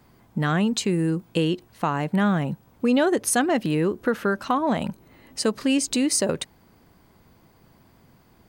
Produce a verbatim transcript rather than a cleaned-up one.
nine two eight five nine. We know that some of you prefer calling, so please do so.